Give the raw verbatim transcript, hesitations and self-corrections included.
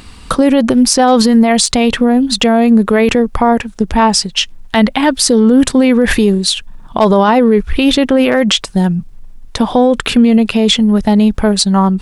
secluded themselves in their staterooms during the greater part of the passage, and absolutely refused, although I repeatedly urged them, to hold communication with any person on